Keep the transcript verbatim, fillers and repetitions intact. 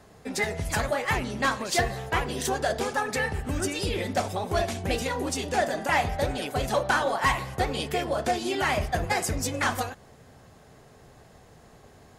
才会爱你那么深，把你说的都当真。如今一人等黄昏，每天无尽的等待，等你回头把我爱，等你给我的依赖，等待曾经那份。